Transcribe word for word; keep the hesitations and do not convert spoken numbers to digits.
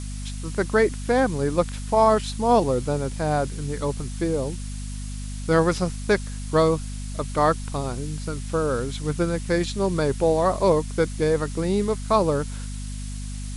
that the great family looked far smaller than it had in the open field. There was a thick growth of dark pines and firs, with an occasional maple or oak that gave a gleam of color